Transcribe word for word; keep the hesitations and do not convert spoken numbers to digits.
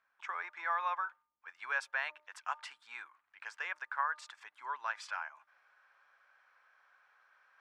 Troy P R lover, with U S Bank, it's up to you because they have the cards to fit your lifestyle.